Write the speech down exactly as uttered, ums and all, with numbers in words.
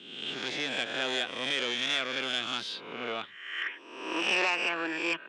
Presidenta Claudia Romero, bienvenida Romero una vez más. ¿Cómo le va? Gracias, buenos días.